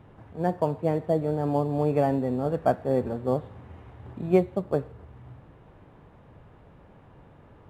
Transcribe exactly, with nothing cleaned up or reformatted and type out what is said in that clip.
una confianza y un amor muy grande, ¿no? De parte de los dos. Y esto pues